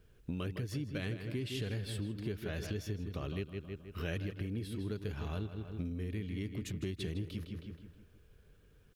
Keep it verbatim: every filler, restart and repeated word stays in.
مرکزی بینک کے شرح سود کے فیصلے سے متعلق غیر یقینی صورتحال میرے لیے کچھ بے چینی کی